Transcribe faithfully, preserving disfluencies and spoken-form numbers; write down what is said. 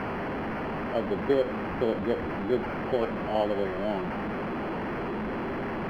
of the bit so it gets a good course all the way along.